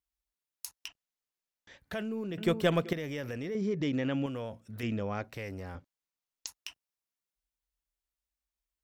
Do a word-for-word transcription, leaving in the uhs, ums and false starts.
KANU nĩkĩo kĩama kĩrĩa gĩathanire ihinda inene mũno thĩinĩ wa Kenya.